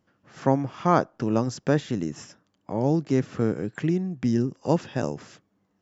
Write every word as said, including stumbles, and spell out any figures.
from heart to lung specialists all gave her a clean bill of health